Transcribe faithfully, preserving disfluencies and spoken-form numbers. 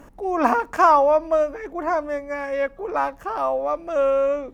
กูรักเขาว่ามึงให้กูทำยังไงอะกูรักเขาว่ามึง